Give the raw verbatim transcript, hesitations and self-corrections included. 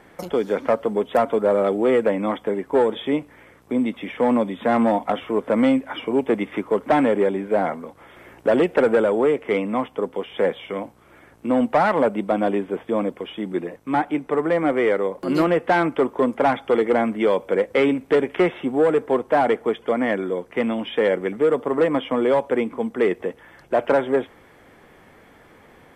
è già stato bocciato dalla U E dai nostri ricorsi, quindi ci sono diciamo assolutamente assolute difficoltà nel realizzarlo. La lettera della U E che è in nostro possesso non parla di banalizzazione possibile, ma il problema vero non è tanto il contrasto alle grandi opere, è il perché si vuole portare questo anello che non serve. Il vero problema sono le opere incomplete, la trasversalità